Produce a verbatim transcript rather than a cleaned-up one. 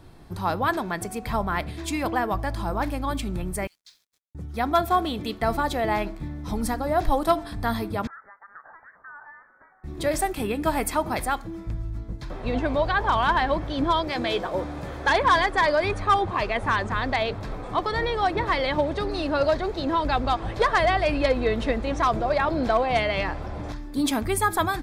台灣農民直接購買豬肉咧，獲得台灣嘅安全認證。飲品方面，蝶豆花最靚，紅茶個樣普通，但係飲最新奇應該係秋葵汁，完全冇加糖啦，係好健康嘅味道。底下咧就係嗰啲秋葵嘅潺潺地，我覺得呢個一係你好中意佢嗰種健康感覺，一係咧你又完全接受唔到飲唔到嘅嘢嚟啊！現場捐三十蚊。